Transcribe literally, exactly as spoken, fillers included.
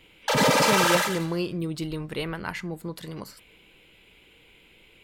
чем если мы не уделим время нашему внутреннему состоянию.